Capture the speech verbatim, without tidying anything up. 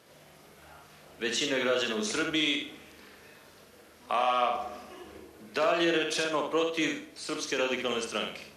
većine građana u Srbiji, a dalje rečeno protiv Srpske radikalne stranke.